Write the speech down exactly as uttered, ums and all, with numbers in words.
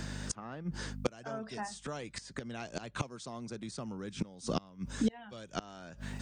time, but I don't okay. get strikes. I mean, I, I cover songs, I do some originals, um, yeah. but uh,